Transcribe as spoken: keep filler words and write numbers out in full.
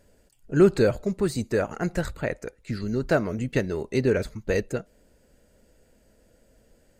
L'auteur, compositeur, interprète qui joue notamment du piano et de la trompette.